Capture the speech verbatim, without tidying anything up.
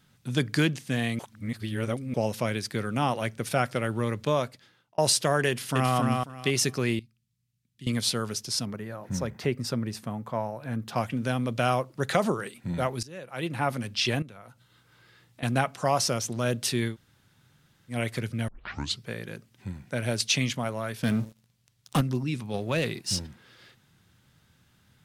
the good thing, you're that qualified as good or not, like the fact that I wrote a book, all started from, from basically being of service to somebody else, hmm. like taking somebody's phone call and talking to them about recovery. Hmm. That was it. I didn't have an agenda. And that process led to that I could have never anticipated. Hmm. That has changed my life in unbelievable ways. Hmm.